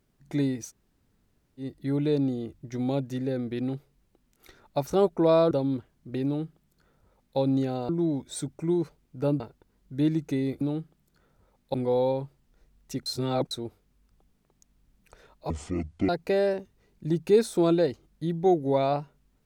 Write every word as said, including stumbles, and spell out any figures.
Klis yule ni jumadilem benun afin kloa dam benun onia lu suklu dan belike nun ongo tiksnapsu afake like suanle ibogwa